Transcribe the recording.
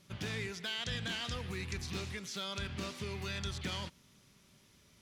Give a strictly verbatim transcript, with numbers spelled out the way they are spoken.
The day is ninety-nine, the week it's looking sunny, but the wind is gone.